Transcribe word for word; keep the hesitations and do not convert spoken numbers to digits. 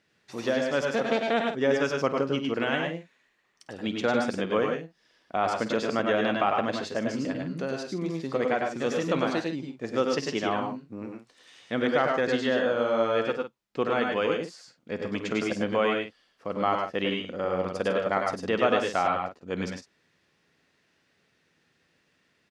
Udělali jsme, udělali jsme sportovní turnaj v míčovém sedmiboji a skončil jsem na děleném pátém a šestém místě. To je hezký umístění. Kolikrát jsi byl třetí? Ty jsi byl třetí, no. Hmm. Jenom bych chtěl říct, že uh, je to turnaj dvojic, je to míčový sedmiboj, formát, který uh, v roce devatenáct set devadesát vymyslel